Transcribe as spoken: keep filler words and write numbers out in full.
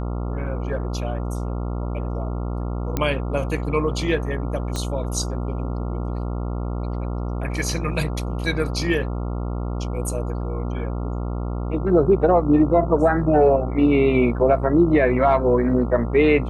l'energia che c'hai, va bene, ormai la tecnologia ti evita più sforzi del dovuto, quindi anche se non hai tante energie ci pensa la tecnologia. E quello sì, però mi ricordo quando mi, con la famiglia arrivavo in un campeggio